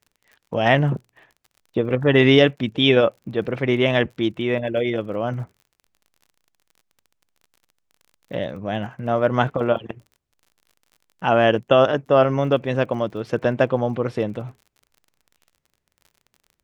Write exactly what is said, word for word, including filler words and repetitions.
Bueno, yo preferiría el pitido. Yo preferiría en el pitido en el oído, pero bueno. Eh, bueno, no ver más colores. A ver, to- todo el mundo piensa como tú, setenta como un por ciento.